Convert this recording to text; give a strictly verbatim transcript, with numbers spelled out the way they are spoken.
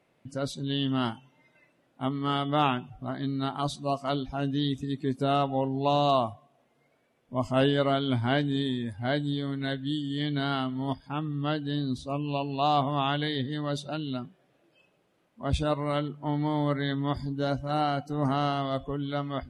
تسليما. أما بعد، فإن أصدق الحديث كتاب الله، وخير الهدي هدي نبينا محمد صلى الله عليه وسلم، وشر الأمور محدثاتها، وكل محدث